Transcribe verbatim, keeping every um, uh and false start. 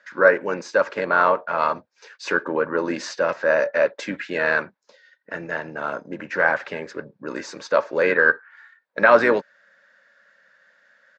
right when stuff came out. Um, Circa would release stuff at, at two p.m. and then uh, maybe DraftKings would release some stuff later. And I was able